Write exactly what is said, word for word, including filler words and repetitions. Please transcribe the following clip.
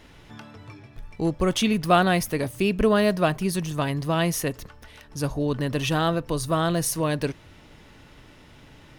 V poročilih dvanajstega februarja dva tisoč dvaindvajset. Zahodne države pozvale svoje države